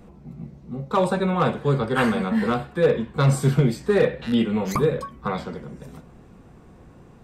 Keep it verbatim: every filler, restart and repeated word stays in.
もう一回お酒飲まないと声かけられないなってなって、一旦スルーして、ビール飲んで話しかけたみたいな。